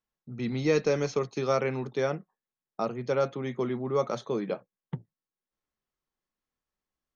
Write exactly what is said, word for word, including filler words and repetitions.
Bi mila eta hemezortzigarren urtean argitaraturiko liburuak asko dira.